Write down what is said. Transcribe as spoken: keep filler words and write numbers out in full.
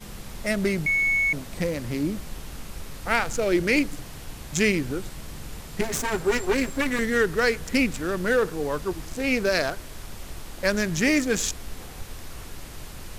and be can he? All right, so he meets Jesus. He says, we, we figure you're a great teacher, a miracle worker. We see that. And then Jesus